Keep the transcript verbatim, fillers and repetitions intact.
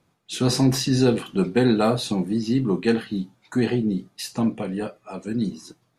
Soixante-six œuvres de Bella sont visibles aux Galeries Querini Stampalia à Venise.